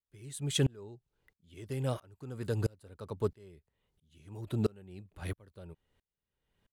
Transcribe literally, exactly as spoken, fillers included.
Space మిషన్లో ఏదైనా అనుకున్న విధంగా జరగకపోతే ఏమవుతుందోనని భయపడతాను.